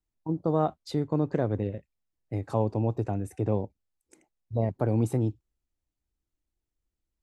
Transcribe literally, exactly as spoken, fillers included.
本当は中古のクラブで、えー買おうと思ってたんですけど、でやっぱりお店に